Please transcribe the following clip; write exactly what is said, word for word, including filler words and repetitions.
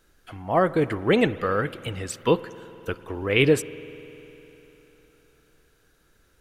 Margaret Ringenberg in his book The Greatest